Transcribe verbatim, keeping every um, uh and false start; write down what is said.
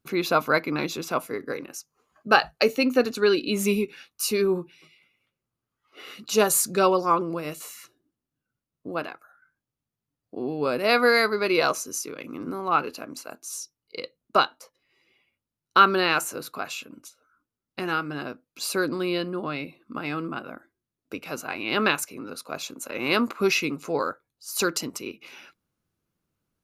for yourself, recognize yourself for your greatness. But I think that it's really easy to just go along with whatever. Whatever everybody else is doing. And a lot of times that's it. But I'm going to ask those questions. And I'm going to certainly annoy my own mother because I am asking those questions. I am pushing for certainty.